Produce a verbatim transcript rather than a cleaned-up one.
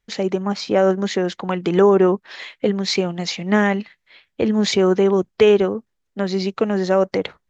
Pues hay demasiados museos como el del Oro, el Museo Nacional, el Museo de Botero. No sé si conoces a Botero.